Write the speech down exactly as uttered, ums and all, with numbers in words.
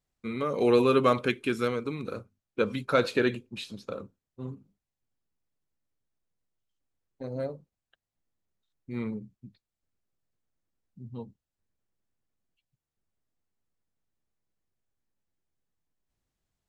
Ama oraları ben pek gezemedim de. Ya birkaç kere gitmiştim sen. Hı. Hı hı. Hı. Hı.